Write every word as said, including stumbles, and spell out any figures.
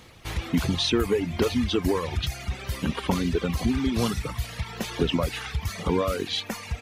You can survey dozens of worlds and find that in only one of them does life arise.